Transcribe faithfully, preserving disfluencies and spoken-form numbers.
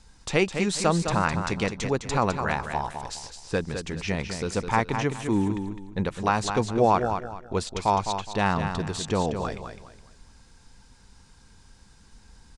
"Take you some time to get to a telegraph office," said Mister Jenks as a package of food and a flask of water was tossed down to the stowaway.